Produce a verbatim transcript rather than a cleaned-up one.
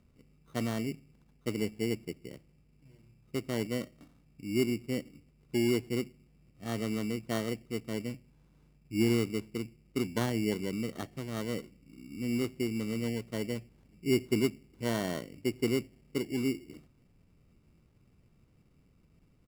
kanali kıblesine geçecekler. Kıtayda yerite kuyu esirip adamlarını çağırıp kıtayda yeri yerleştirip bir bağ yerlerine atak abi ne sevmemene kıtayda ekilip, dikilip bir ulu